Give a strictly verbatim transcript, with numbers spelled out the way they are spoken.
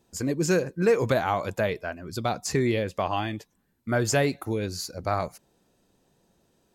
And it was a little bit out of date then. It was about two years behind. Mosaic was about